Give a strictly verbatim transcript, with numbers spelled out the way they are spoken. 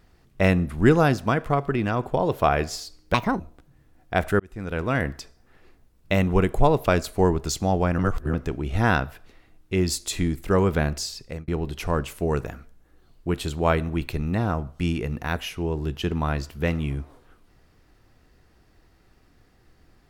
and realized my property now qualifies back home after everything that I learned. And what it qualifies for with the small wine agreement that we have is to throw events and be able to charge for them, which is why we can now be an actual legitimized venue